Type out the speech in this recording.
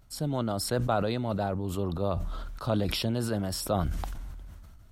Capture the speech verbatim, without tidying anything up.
لباس مناسب برای مادربزرگا، کالکشن زمستان.